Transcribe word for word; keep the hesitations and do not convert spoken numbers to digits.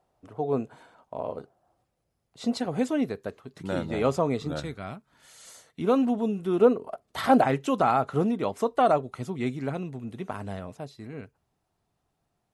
혹은 어, 신체가 훼손이 됐다. 특히 네네. 이제 여성의 신체가. 네. 이런 부분들은 다 날조다. 그런 일이 없었다라고 계속 얘기를 하는 부분들이 많아요. 사실.